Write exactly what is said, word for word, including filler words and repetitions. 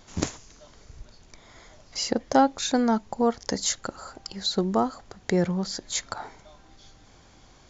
все так же на корточках и в зубах папиросочка